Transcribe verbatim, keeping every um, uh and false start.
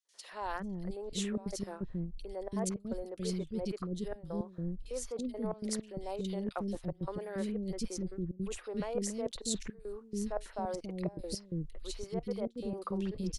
Tan, a English writer, in an article in the British Medical Journal, gives a general explanation of the phenomena of hypnotism, which we may accept as true so far as it goes, but which is evidently incomplete.